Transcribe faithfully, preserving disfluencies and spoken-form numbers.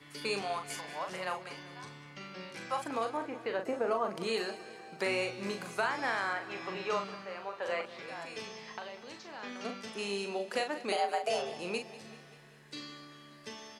תפימו צורות, אלא הוא באופן מאוד מאוד יצירתי ולא רגיל במגוון העבריות הקיימות. הרי העברית שלנו היא מורכבת מרבדים.